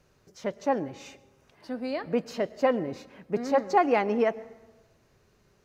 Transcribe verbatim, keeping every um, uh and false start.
بتشتشلنش. شو هي؟ بتشتشلنش، بتشتشل يعني هي